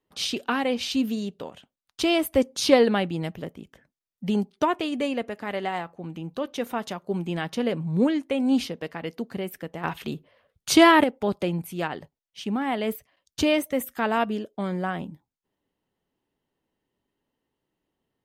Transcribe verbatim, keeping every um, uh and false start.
și are și viitor. Ce este cel mai bine plătit? Din toate ideile pe care le ai acum, din tot ce faci acum, din acele multe nișe pe care tu crezi că te afli, ce are potențial și mai ales ce este scalabil online?